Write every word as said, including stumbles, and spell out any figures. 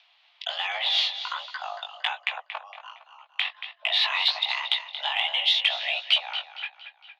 Nurse Uncle Doctor Paul decided that there is to make your